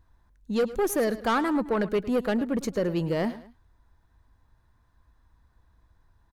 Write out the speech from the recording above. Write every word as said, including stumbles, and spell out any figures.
எப்போ சார் காணாம போன பெட்டியை கண்டுபிடிச்சு தருவீங்க?